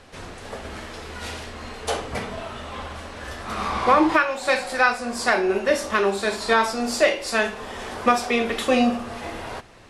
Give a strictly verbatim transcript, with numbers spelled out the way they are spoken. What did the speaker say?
One panel says two thousand seven and this panel says two thousand six, so must be in between